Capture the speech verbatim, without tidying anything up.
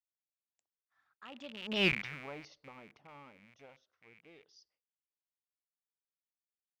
I didn't need to waste my time just for this.